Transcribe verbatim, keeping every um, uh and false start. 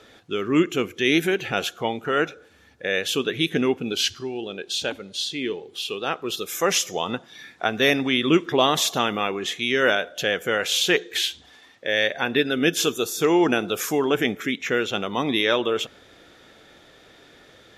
The root of David has conquered, uh, so that he can open the scroll and its seven seals. So that was the first one. And then we looked last time I was here at uh, verse six. Uh, and in the midst of the throne and the four living creatures and among the elders,